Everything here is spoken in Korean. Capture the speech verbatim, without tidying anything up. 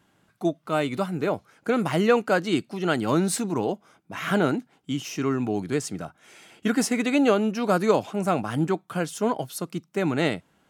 작곡가이기도 한데요. 그는 말년까지 꾸준한 연습으로 많은 이슈를 모으기도 했습니다. 이렇게 세계적인 연주가도요, 항상 만족할 수는 없었기 때문에